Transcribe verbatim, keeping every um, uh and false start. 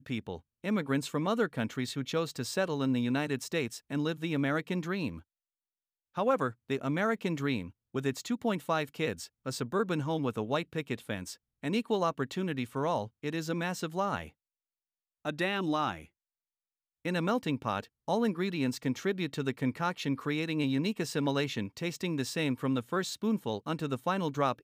people, immigrants from other countries who chose to settle in the United States and live the American dream. However, the American dream, with its two point five kids, a suburban home with a white picket fence, and equal opportunity for all, it is a massive lie. A damn lie. In a melting pot, all ingredients contribute to the concoction, creating a unique assimilation, tasting the same from the first spoonful unto the final drop,